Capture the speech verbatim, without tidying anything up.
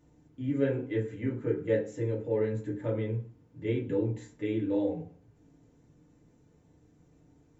Even if you could get Singaporeans to come in, they don't stay long.